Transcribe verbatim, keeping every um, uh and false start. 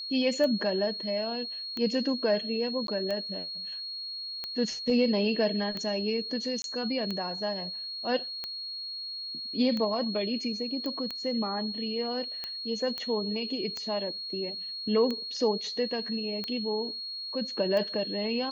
कि ये सब गलत है और ये जो तू कर रही है वो गलत है। तुझे ये नहीं करना चाहिए, तुझे इसका भी अंदाजा है। और ये बहुत बड़ी चीज है कि तू खुद से मान रही है और ये सब छोड़ने की इच्छा रखती है। लोग सोचते तक नहीं है कि वो कुछ गलत कर रहे हैं या